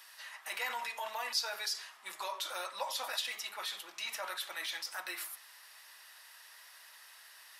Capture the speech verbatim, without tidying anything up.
Again, on the online service, we've got uh, lots of S J T questions with detailed explanations and a